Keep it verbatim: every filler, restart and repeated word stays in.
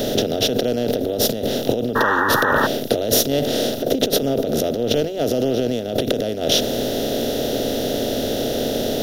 že našetrené, tak vlastne hodnota ich úspor klesne. A tí, čo sú naopak zadlžení, a zadlžený je napríklad aj náš